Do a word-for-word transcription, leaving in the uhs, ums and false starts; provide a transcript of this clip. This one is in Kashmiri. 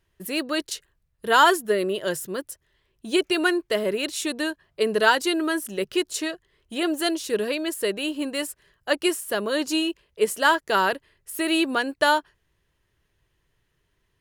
زیبٕچ رازدٲنۍ ٲسمٕژ، یہِ تِمن تحریر شُدٕ اندراجن منٛز لیکھِتھ چھِ یِم زن شُرہأمہِ صٔدی ہندِس أکِس سمٲجی اصلاح کار سری منتا